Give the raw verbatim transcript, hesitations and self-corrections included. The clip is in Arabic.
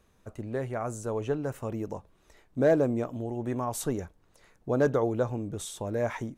الله عز وجل فريضة ما لم يأمروا بمعصية، وندعو لهم بالصلاح